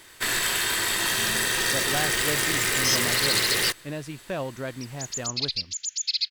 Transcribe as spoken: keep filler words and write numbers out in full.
That last red beast turned on my brake, and as he fell, dragged me half down with him.